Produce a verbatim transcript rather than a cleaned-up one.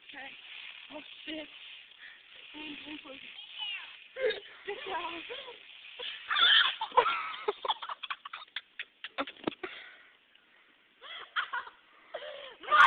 Okay. Oh shit. Get down.